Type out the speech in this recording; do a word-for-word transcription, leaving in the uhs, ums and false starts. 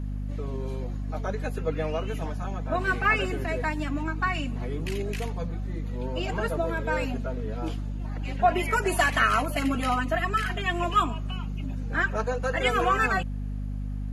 Tuh. Nah tadi kan sebagian warga sama-sama tadi. Mau ngapain? Saya tanya mau ngapain? Nah ini, ini kan pabrik Viko. Iya terus mau ngapain? Kok Viko bisa tahu saya mau diwawancara? Emang ada yang ngomong? Hah? Nah, kan ada yang ngomong apa?